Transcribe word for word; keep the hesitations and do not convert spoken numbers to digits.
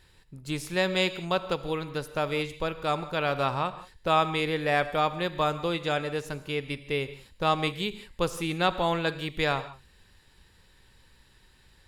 जिसलै में इक म्हत्तवपूर्ण दस्तावेज पर कम्म करा दा हा तां मेरे लैपटाप ने बंद होई जाने दे संकेत दित्ते तां मिगी पसीना पौन लगी पेआ।